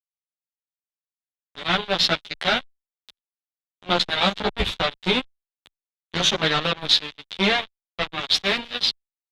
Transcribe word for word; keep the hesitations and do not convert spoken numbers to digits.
Άλλες αρχικά είμαστε άνθρωποι φταρτοί και όσο μεγαλώνουμε σε ηλικία, έχουμε ασθένειες